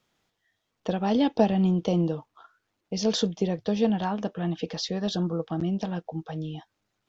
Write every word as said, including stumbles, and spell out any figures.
Treballa per a Nintendo, és el subdirector general de planificació i desenvolupament de la companyia.